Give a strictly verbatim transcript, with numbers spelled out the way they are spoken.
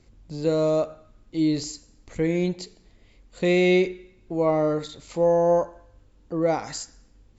The is print he was for rest.